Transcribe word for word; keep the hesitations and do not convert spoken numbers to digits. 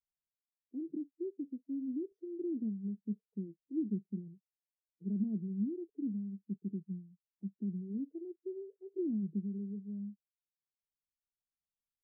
Он простился со своим лучшим другом, мастерской, свидетелем. Громадный мир открывался перед ним. Остальные локомотивы оглядывали его.